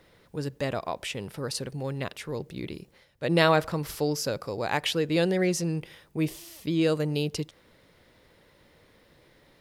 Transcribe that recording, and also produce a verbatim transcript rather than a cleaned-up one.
was a better option for a sort of more natural beauty. But now I've come full circle where actually the only reason we feel the need to